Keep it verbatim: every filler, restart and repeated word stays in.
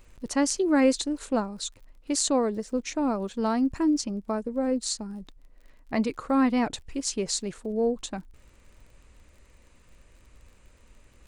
But as he raised the flask, he saw a little child lying panting by the roadside, and it cried out piteously for water.